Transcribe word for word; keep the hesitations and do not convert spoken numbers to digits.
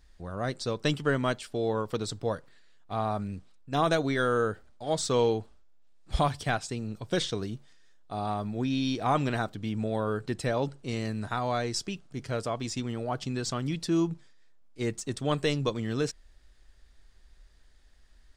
All right. So thank you very much for, for the support. Um, now that we are also podcasting officially, um, we I'm going to have to be more detailed in how I speak, because obviously when you're watching this on YouTube, it's it's one thing, but when you're listening,